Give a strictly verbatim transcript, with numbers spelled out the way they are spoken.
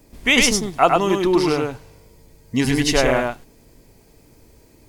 Песнь одну и ту же, не замечая